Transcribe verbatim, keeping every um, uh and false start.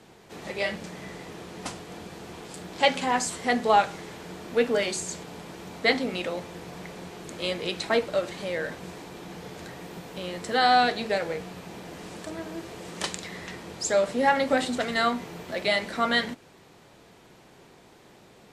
Again. Head cast, head block, wig lace, venting needle, and a type of hair. And ta-da! You got a wig. So if you have any questions, let me know. Again, comment.